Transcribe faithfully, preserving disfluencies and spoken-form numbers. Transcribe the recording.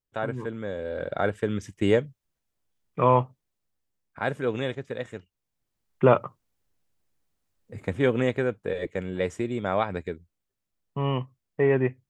انت عارف فيلم عارف فيلم ست ايام؟ اه. عارف الاغنيه اللي كانت في الاخر؟ لا. كان في اغنيه كده بت... كان العسيري مع واحده كده. امم هي دي.